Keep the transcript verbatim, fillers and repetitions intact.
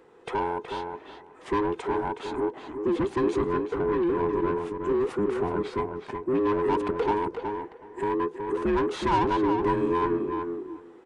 tops, food tops, which is things that are very negative in the food forest that we now have to plant. And if we don't solve the